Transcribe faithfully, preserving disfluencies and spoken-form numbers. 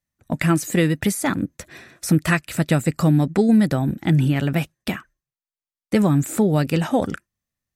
och hans fru i present som tack för att jag fick komma och bo med dem en hel vecka. Det var en fågelholk